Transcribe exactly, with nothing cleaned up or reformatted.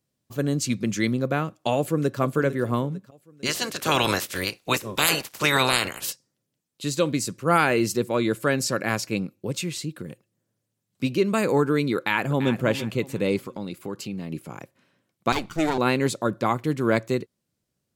confidence you've been dreaming about, all from the comfort of your home? Isn't a total mystery with Byte clear aligners. Just don't be surprised if all your friends start asking, what's your secret? Begin by ordering your at-home impression kit today for only fourteen ninety-five. Byte clear aligners are doctor-directed